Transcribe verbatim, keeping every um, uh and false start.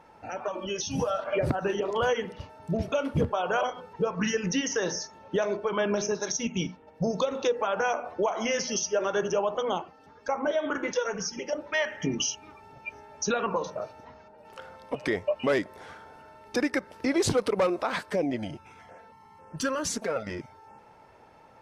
atau Yeshua yang ada yang lain, bukan kepada Gabriel Jesus yang pemain Manchester City, bukan kepada Wak Yesus yang ada di Jawa Tengah, karena yang berbicara di sini kan Petrus. Silakan Pak Ustaz. Oke, baik. Jadi ini sudah terbantahkan ini, jelas sekali.